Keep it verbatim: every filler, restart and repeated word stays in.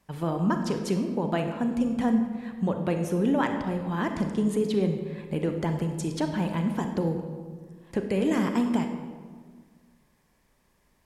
Vợ mắc triệu chứng của bệnh Huntington, một bệnh rối loạn thoái hóa thần kinh di truyền, để được tạm đình chỉ chấp hành án phạt tù. Thực tế là anh cả